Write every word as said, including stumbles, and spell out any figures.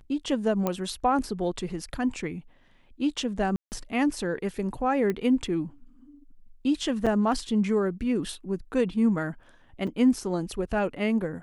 Each of them was responsible to his country. Each of them must answer if inquired into. Each of them must endure abuse with good humor, and insolence without anger.